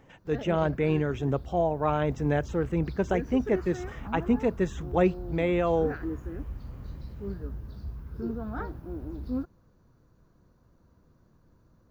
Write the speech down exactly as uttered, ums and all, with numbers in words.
the John Boehners and the Paul Ryans and that sort of thing, because I think that this, I think that this white male.